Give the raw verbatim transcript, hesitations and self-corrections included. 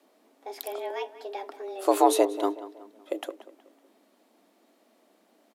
Parce que je vois que tu dois prendre les... Faut foncer dedans, c'est tout.